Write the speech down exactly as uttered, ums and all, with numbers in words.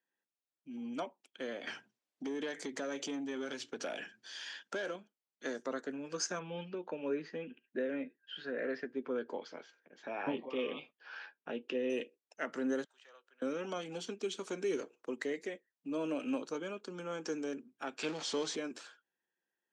No, eh, yo diría que cada quien debe respetar. Pero eh, para que el mundo sea mundo, como dicen, deben suceder ese tipo de cosas. O sea, hay que, hay que aprender a escuchar la opinión del demás y no sentirse ofendido, porque es que no, no, no, todavía no termino de entender a qué lo asocian